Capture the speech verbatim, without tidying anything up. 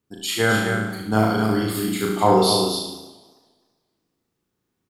The chairman could not agree future policies.